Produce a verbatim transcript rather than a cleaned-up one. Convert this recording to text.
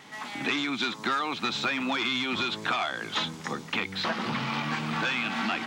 He uses girls the same way he uses cars, for kicks, day and night.